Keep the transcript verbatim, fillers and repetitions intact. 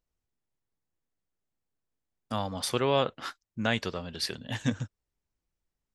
ああ、まあ、それはないとダメですよね。